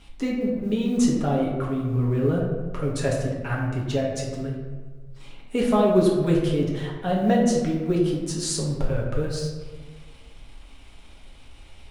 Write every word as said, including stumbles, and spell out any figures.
Didn't mean to diet queen Marilla, protested Anne dejectedly. If I was wicked, I meant to be wicked to some purpose.